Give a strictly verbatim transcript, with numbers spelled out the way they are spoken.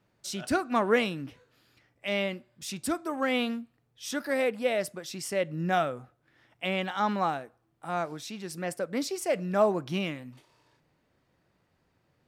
She took my ring, and she took the ring, shook her head yes, but she said no. And I'm like, all right, well, she just messed up. Then she said no again.